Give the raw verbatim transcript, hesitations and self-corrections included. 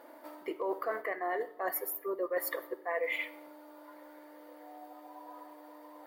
The Oakham Canal passes through the west of the parish.